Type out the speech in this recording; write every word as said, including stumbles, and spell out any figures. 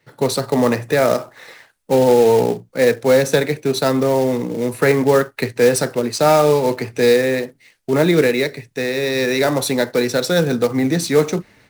cosas como nesteadas. O eh, puede ser que esté usando un, un framework que esté desactualizado o que esté una librería que esté, digamos, sin actualizarse desde el dos mil dieciocho,